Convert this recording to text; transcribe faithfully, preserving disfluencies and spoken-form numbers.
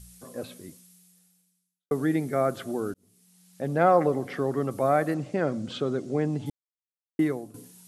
S V. So reading God's word. And now, little children, abide in him, so that when he is revealed,